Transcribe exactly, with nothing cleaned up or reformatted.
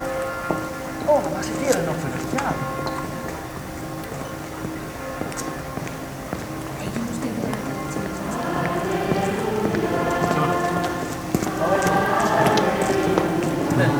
Oh, ma si tira non freghiamo.